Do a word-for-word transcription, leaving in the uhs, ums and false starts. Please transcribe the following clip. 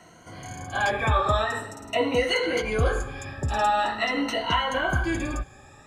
uh, dramas and music videos, uh, and I love to do